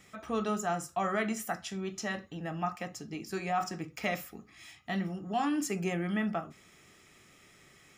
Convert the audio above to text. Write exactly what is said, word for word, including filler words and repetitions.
products are already saturated in the market today, so you have to be careful. And once again, remember,